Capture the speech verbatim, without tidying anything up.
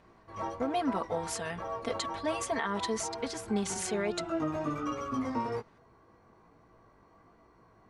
Remember also that to please an artist, it is necessary to...